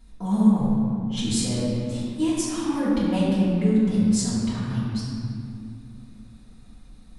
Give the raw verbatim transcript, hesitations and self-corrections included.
"Oh," she said, "it's hard to make him do things sometimes."